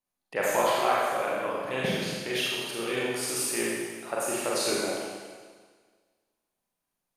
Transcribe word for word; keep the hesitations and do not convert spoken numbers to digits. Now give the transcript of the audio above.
Der Vorschlag für ein europäisches Restrukturierungssystem hat sich verzögert.